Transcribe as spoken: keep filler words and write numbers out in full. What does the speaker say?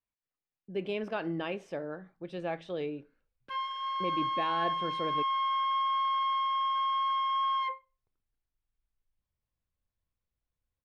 the game's gotten nicer, which is actually maybe bad for sort of the